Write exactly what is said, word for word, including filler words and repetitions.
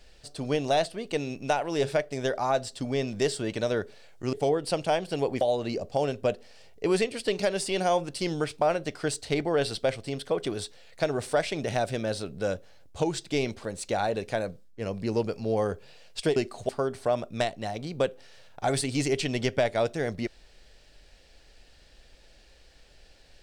to win last week and not really affecting their odds to win this week. Another really forward sometimes than what we quality opponent, but it was interesting kind of seeing how the team responded to Chris Tabor as a special teams coach. It was kind of refreshing to have him as a, the post-game Prince guy to kind of, you know, be a little bit more straightly heard from Matt Nagy, but obviously he's itching to get back out there and be